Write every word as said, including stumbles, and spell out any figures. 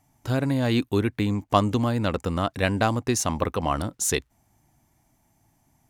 സാധാരണയായി ഒരു ടീം പന്തുമായി നടത്തുന്ന രണ്ടാമത്തെ സമ്പർക്കമാണ് സെറ്റ്.